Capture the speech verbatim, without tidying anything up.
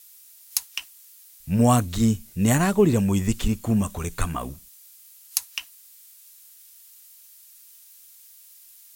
Mwangi nĩ aragũrire mũithikiri kuma kũrĩ Kamau.